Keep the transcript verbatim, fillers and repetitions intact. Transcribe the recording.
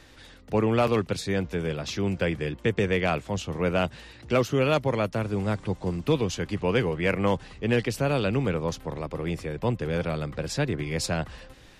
Por un lado, el presidente de la Xunta y del P P D G, Alfonso Rueda, clausurará por la tarde un acto con todo su equipo de gobierno en el que estará la número dos por la provincia de Pontevedra, la empresaria viguesa